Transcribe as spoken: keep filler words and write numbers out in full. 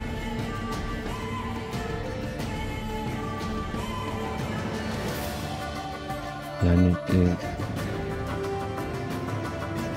Yani e,